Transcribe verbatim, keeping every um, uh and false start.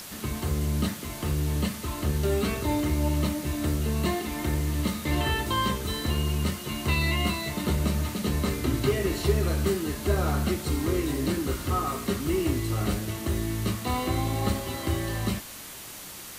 Get a shiver in the dark, it's raining in the park, but meantime